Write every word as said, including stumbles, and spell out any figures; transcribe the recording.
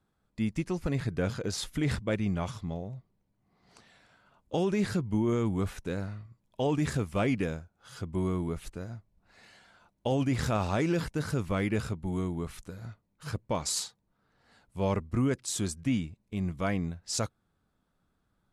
Die titel van die gedig is Vlieg by die nagmaal. Al die geboë hoofde, al die gewyde geboë hoofde, al die geheiligde gewyde geboë hoofde, gepas, waar brood soos die en wyn sak